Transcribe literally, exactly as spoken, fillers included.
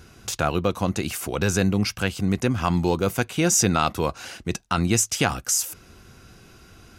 Darüber konnte ich vor der Sendung sprechen mit dem Hamburger Verkehrssenator, mit Agnes Tjax.